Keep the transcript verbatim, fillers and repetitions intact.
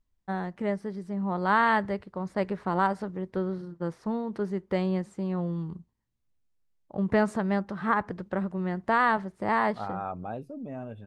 Uma criança desenrolada que consegue falar sobre todos os assuntos e tem assim um, um pensamento rápido para argumentar, você acha? Ah, mais ou menos,